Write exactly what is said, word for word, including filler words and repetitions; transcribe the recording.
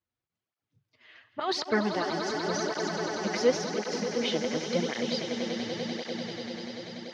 Most spermatids exist in solution as dimers.